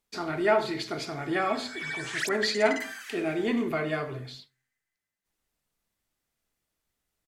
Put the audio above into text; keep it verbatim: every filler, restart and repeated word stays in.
salarials i extrasalarials, en conseqüència, quedarien invariables.